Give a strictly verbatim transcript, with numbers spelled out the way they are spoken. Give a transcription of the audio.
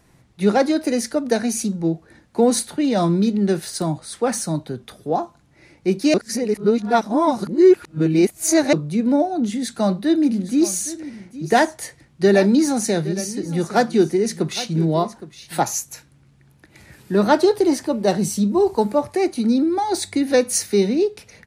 du radiotélescope d'Arecibo, construit en mille neuf cent soixante-trois et qui a les cérébres du monde jusqu'en deux mille dix, date de la mise en service du radiotélescope chinois FAST. Le radiotélescope d'Arecibo comportait une immense cuvette sphérique